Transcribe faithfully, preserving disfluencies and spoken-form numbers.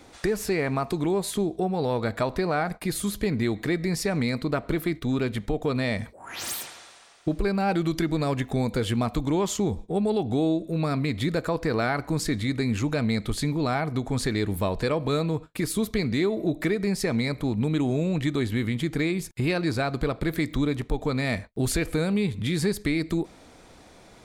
T C E Mato Grosso homologa cautelar que suspendeu o credenciamento da Prefeitura de Poconé. O plenário do Tribunal de Contas de Mato Grosso homologou uma medida cautelar concedida em julgamento singular do conselheiro Walter Albano, que suspendeu o credenciamento número um de dois mil e vinte e três, realizado pela Prefeitura de Poconé. O certame diz respeito